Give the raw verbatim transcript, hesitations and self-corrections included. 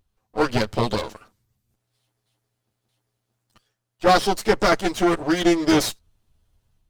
or get pulled over. Josh, let's get back into it, reading this